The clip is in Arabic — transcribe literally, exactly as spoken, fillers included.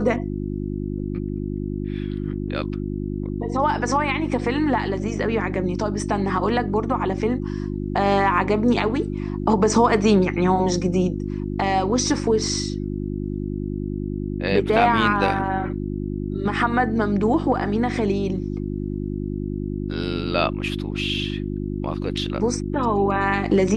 ده. يلا. بس هو بس هو يعني كفيلم لا لذيذ قوي وعجبني. طيب استنى هقول لك برضو على فيلم آه عجبني قوي، هو بس هو قديم يعني هو مش جديد. آه وش في وش آه، بتاع مين ده؟ بتاع محمد ممدوح وأمينة خليل. لا ما شفتوش، ما اعتقدش، لا. بص هو لذيذ